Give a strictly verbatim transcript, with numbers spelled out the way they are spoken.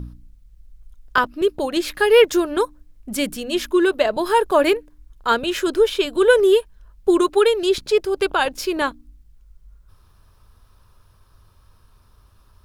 আপনি পরিষ্কারের জন্য যে জিনিসগুলো ব্যবহার করেন আমি শুধু সেগুলো নিয়ে পুরোপুরি নিশ্চিত হতে পারছি না।